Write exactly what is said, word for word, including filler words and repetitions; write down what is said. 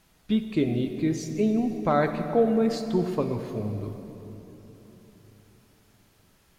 Piqueniques em um parque com uma estufa no fundo.